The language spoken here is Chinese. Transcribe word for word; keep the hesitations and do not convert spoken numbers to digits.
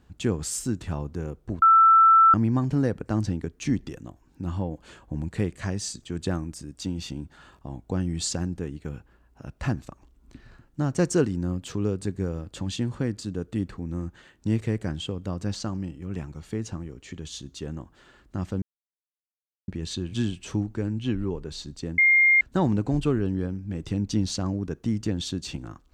就有四条的步，阳明 Mountain Lab 当成一个据点哦，然后我们可以开始就这样子进行哦关于山的一个呃探访。那在这里呢，除了这个重新绘制的地图呢，你也可以感受到在上面有两个非常有趣的时间哦，那分别是日出跟日落的时间。那我们的工作人员每天进山屋的第一件事情啊，